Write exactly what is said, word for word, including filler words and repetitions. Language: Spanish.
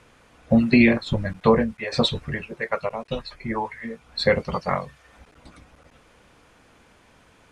Un día, su mentor empieza a sufrir de cataratas y urge ser tratado.